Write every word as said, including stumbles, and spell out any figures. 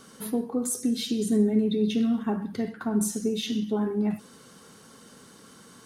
Focal species in many regional habitat conservation planning efforts.